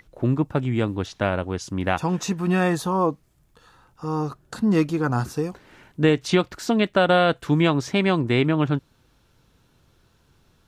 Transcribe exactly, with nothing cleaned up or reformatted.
공급하기 위한 것이다라고 했습니다. 정치 분야에서 어, 큰 얘기가 나왔어요? 네, 지역 특성에 따라 두 명, 세 명, 네 명을 선